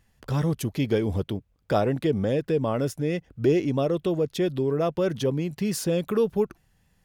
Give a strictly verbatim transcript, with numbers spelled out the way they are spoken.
ઘરો ચૂકી ગયું હતું કારણ કે મેં તે માણસને બે ઇમારતો વચ્ચે દોરડા પર જમીનથી સેંકડો ફૂટ...